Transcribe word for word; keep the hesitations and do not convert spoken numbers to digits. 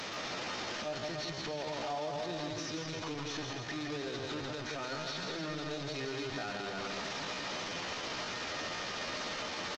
Partecipò a otto edizioni consecutive del Tour de France e una del Giro d'Italia.